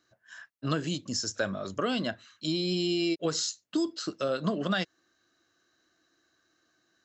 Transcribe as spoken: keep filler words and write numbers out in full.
новітні системи озброєння. І ось тут, ну, вона